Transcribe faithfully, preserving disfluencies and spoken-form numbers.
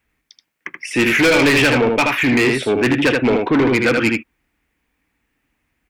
Ces fleurs légèrement parfumées sont délicatement colorées d'abricot.